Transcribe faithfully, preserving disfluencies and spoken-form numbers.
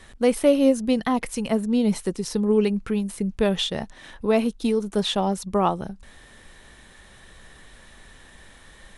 They say he has been acting as minister to some ruling prince in Persia, where he killed the Shah's brother.